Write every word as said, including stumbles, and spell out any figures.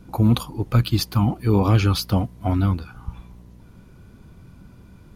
Contre au Pakistan et au Rajasthan en Inde.